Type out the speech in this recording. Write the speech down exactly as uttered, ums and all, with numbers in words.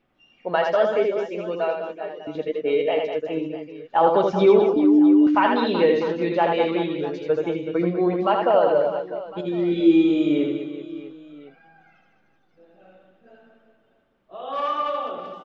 Por mais que ela seja o símbolo da comunidade L G B T, né? Tipo assim, ela conseguiu famílias no Rio de Janeiro indo, tipo assim, foi muito bacana. E